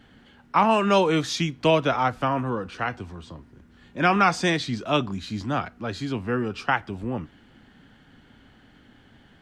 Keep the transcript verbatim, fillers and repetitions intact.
I don't know if she thought that I found her attractive or something. And I'm not saying she's ugly. She's not. Like, she's a very attractive woman.